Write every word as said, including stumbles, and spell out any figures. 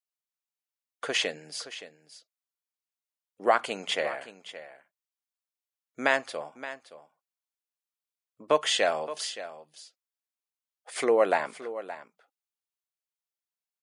cushions, cushions, rocking chair, rocking chair, mantle, mantle, bookshelves, bookshelves, floor lamp, floor lamp,